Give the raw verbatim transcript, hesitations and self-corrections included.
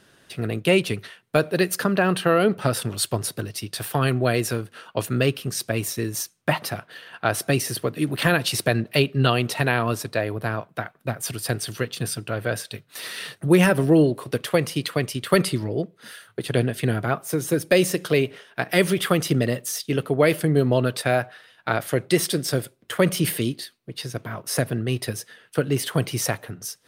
and engaging, but that it's come down to our own personal responsibility to find ways of of making spaces better, uh, spaces where we can actually spend eight, nine, ten hours a day without that that sort of sense of richness of diversity. We have a rule called the twenty twenty twenty rule, which I don't know if you know about. So there's basically uh, every twenty minutes, you look away from your monitor uh, for a distance of twenty feet, which is about seven meters, for at least twenty seconds.